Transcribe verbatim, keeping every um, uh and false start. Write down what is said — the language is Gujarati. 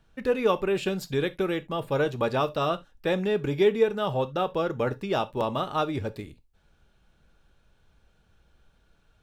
મિલિટરી ઓપરેશન્સ ડિરેક્ટોરેટમાં ફરજ બજાવતા તેમને બ્રિગેડિયરના હોદ્દા પર બઢતી આપવામાં આવી હતી.